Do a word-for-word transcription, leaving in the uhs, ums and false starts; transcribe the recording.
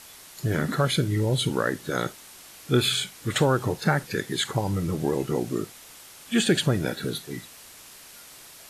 Yeah, Carson, you also write, uh, this rhetorical tactic is common the world over. Just explain that to us, please.